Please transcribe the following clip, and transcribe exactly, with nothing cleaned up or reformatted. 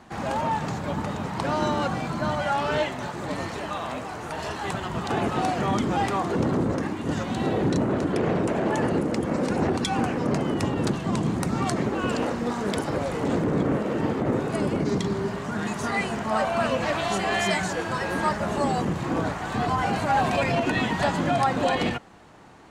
Like, front of Rob, like, front of Rick, just behind Rob.